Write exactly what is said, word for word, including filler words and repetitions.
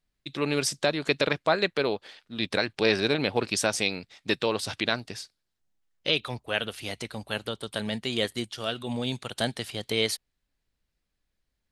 título universitario que te respalde, pero literal puedes ser el mejor quizás en de todos los aspirantes. Eh, concuerdo, fíjate, concuerdo totalmente y has dicho algo muy importante, fíjate, es